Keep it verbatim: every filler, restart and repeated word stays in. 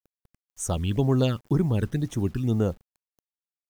സമീപമുള്ള ഒരു മരത്തിന്റെ ചുവട്ടിൽ നിന്ന്